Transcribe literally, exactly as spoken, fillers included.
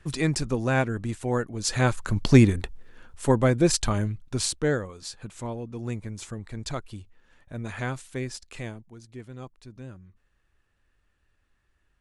moved into the ladder before it was half completed, for by this time the Sparrows had followed the Lincolns from Kentucky, and the half-faced camp was given up to them.